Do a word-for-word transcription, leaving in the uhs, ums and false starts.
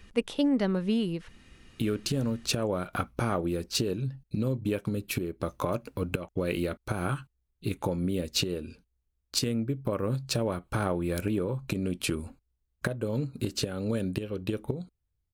The Kingdom of Eve. Yotiano chawa apa wi achiel no biak mechwe pakot odok wa i apa i komi achiel. Chieng biporo chawa apa wi ario kinuchu. Kadong icha angwen diro diku